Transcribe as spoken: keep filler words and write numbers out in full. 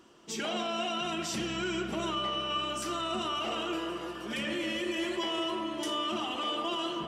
Çarşı pazar